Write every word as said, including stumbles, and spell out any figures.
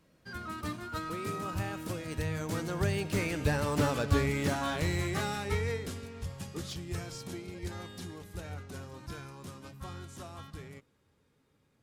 We were halfway there when the rain came down of a day. But she asked me up to a flat downtown on a fine soft day.